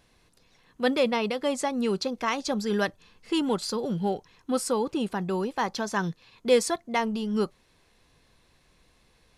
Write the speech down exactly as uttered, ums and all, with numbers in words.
Vấn đề này đã gây ra nhiều tranh cãi trong dư luận khi một số ủng hộ, một số thì phản đối và cho rằng đề xuất đang đi ngược